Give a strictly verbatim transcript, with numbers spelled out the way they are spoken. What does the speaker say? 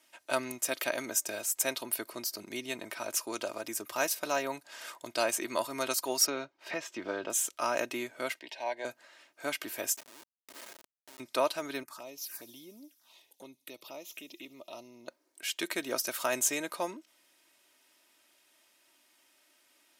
Ähm, Z K M ist das Zentrum für Kunst und Medien in Karlsruhe, da war diese Preisverleihung und da ist eben auch immer das große Festival, das A R D Hörspieltage Hörspielfest. Und dort haben wir den Preis verliehen und der Preis geht eben an Stücke, die aus der freien Szene kommen.